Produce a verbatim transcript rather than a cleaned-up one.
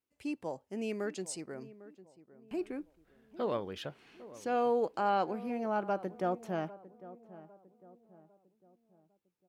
people in the emergency room. Hey, Drew. Hello, Alicia. So uh, we're hearing a lot about the Delta.